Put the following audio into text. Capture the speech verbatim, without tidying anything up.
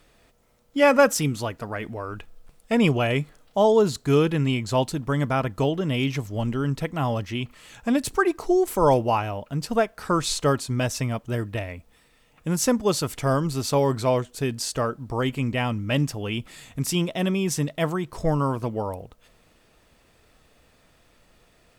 Yeah, that seems like the right word. Anyway, all is good and the Exalted bring about a golden age of wonder and technology, and it's pretty cool for a while until that curse starts messing up their day. In the simplest of terms, the Solar Exalted start breaking down mentally and seeing enemies in every corner of the world.